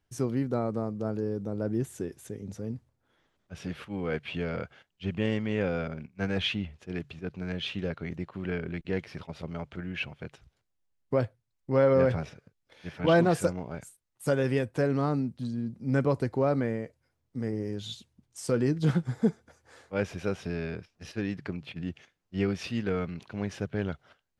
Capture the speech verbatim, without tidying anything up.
survivre dans, dans, dans le, dans l'abysse, c'est c'est insane. Ah, c'est fou, ouais. Et puis euh, j'ai bien aimé euh, Nanashi, c'est l'épisode Nanashi là, quand il découvre le, le gars qui s'est transformé en peluche en fait. Ouais, ouais, ouais, Et, ouais. enfin, c'est- et, enfin, je Ouais, trouve non, que c'est ça, vraiment. Ouais. ça devient tellement du- n'importe quoi, mais, mais j- solide, genre. Ouais, c'est ça, c'est c'est solide comme tu dis. Il y a aussi le. Comment il s'appelle?